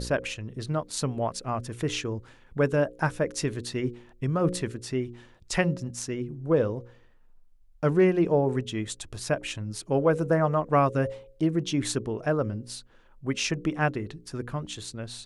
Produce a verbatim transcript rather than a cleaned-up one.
perception is not somewhat artificial, whether affectivity, emotivity, tendency, will, are really all reduced to perceptions, or whether they are not rather irreducible elements which should be added to the consciousness